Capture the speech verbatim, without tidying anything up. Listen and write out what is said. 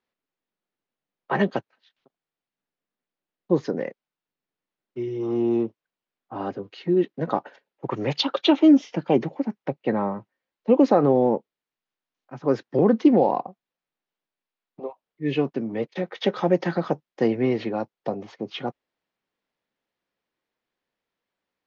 あ、なんか、そうっすよね。へえ。ああ、でも、きゅうなんか、僕めちゃくちゃフェンス高い、どこだったっけな。それこそあの、あそこです、ボルティモアの球場ってめちゃくちゃ壁高かったイメージがあったんですけど、違っ